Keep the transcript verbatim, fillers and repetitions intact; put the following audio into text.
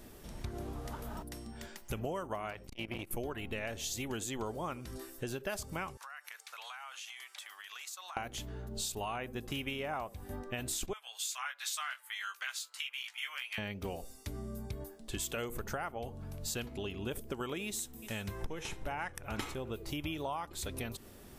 The MORryde T V forty dash zero zero one is a desk mount bracket that allows you to release a latch, slide the T V out, and swivel side to side for your best T V viewing angle. To stow for travel, simply lift the release and push back until the T V locks against